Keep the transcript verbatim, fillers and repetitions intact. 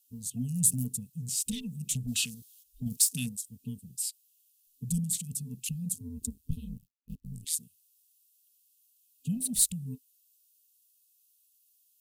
As Wells noted, instead of retribution, he extends forgiveness, demonstrating the transformative power of mercy. Joseph's story